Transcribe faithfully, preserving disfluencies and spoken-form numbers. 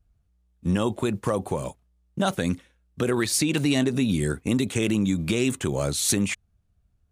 No quid pro quo. Nothing but a receipt at the end of the year indicating you gave to us since